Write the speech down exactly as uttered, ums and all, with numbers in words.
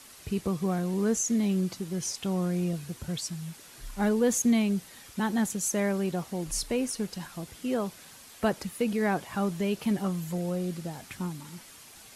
people who are listening to the story of the person are listening not necessarily to hold space or to help heal, but to figure out how they can avoid that trauma.